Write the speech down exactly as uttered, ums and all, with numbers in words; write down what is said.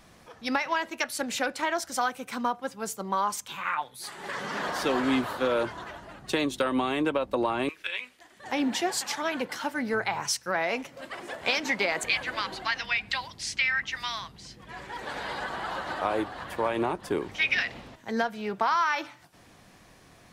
You might want to think up some show titles, because all I could come up with was the Moss Cows. So we've uh, changed our mind about the lying thing? I am just trying to cover your ass, Greg. And your dad's, and your mom's. By the way, don't stare at your moms. I try not to. Okay, good. I love you. Bye.